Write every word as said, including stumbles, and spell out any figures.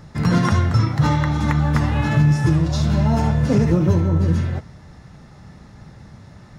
Estrecha de dolor.